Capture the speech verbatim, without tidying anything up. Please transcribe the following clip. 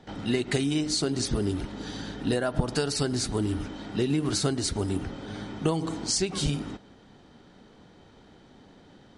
Les cahiers sont disponibles, les rapporteurs sont disponibles, les livres sont disponibles. Donc, ce qui